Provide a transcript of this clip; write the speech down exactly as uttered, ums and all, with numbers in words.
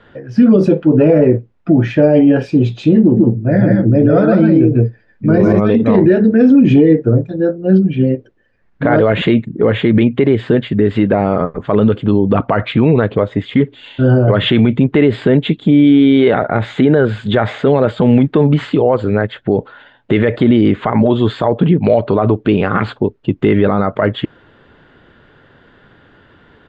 Se você puder puxar e ir assistindo, né, melhor ainda. Mas Ah, vai legal. entender do mesmo jeito, vai entender do mesmo jeito. Cara, Mas, eu achei, eu achei bem interessante desse da, falando aqui do, da parte um, né, que eu assisti. Eu ah, achei muito interessante que a- as cenas de ação, elas são muito ambiciosas, né? Tipo, teve aquele famoso salto de moto lá do penhasco que teve lá na parte